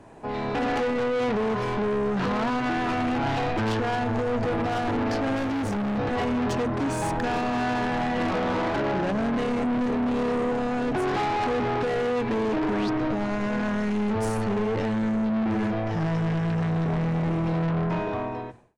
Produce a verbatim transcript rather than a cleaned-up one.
Traveled the mountains and painted the sky, learning the new words, good baby goodbye, it's the end.